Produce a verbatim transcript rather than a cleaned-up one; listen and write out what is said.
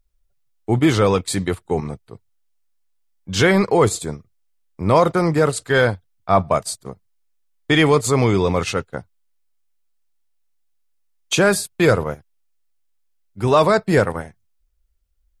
Убежала к себе в комнату. Джейн Остин. Нортенгерское аббатство. Перевод Самуила Маршака. Часть первая. Глава первая.